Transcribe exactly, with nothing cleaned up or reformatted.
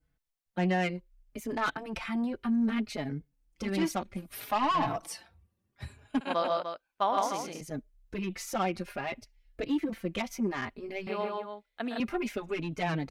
I know. Isn't that, I mean, can you imagine doing just something? Fart. Well, farting is a big side effect. But even forgetting that, you know, you're, you're I mean, you probably feel really down and